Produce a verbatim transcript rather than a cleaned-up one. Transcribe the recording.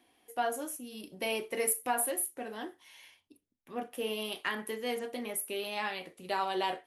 pasos y de tres pases, perdón, porque antes de eso tenías que haber tirado al arco.